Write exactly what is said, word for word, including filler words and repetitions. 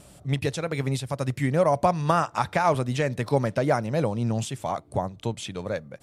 mi piacerebbe che venisse fatta di più in Europa, ma a causa di gente come Tajani e Meloni non si fa quanto si dovrebbe.